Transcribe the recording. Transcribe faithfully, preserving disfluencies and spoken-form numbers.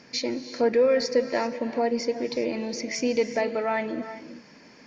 Khodro stepped down from party secretary and was succeeded by Bahrani.